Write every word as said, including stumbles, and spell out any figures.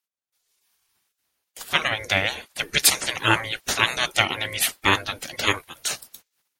The following day, the Byzantine army plundered the enemy's abandoned encampment.